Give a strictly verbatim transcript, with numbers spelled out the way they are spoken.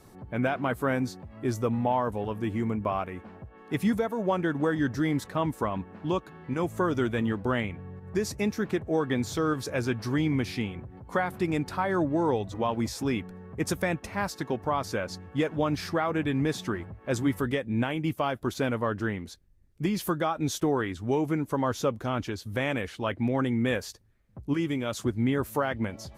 And that, my friends, is the marvel of the human body. If you've ever wondered where your dreams come from, look no further than your brain. This intricate organ serves as a dream machine, crafting entire worlds while we sleep. It's a fantastical process, yet one shrouded in mystery, as we forget ninety-five percent of our dreams. These forgotten stories, woven from our subconscious, vanish like morning mist, leaving us with mere fragments.